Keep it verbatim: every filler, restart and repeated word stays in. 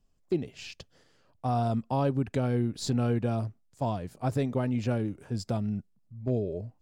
finished. Um, I would go Tsunoda five. I think Guan Yu Zhou has done more